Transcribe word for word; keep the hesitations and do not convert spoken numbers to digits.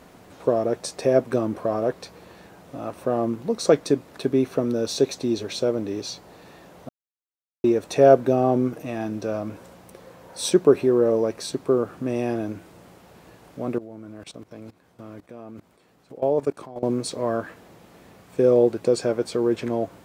product, tab gum product, uh, from, looks like to, to be from the sixties or seventies. Uh, of tab gum and um, superhero like Superman and Wonder Woman or something uh, gum. So all of the columns are filled. It does have its original